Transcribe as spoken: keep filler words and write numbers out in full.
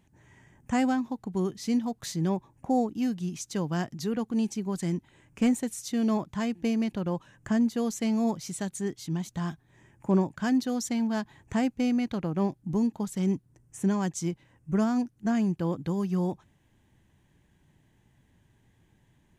台湾北部新北市の江遊義市長はじゅうろくにち午前、建設中の台北メトロ環状線を視察しました。この環状線は台北メトロの文庫線、すなわちブラウンラインと同様、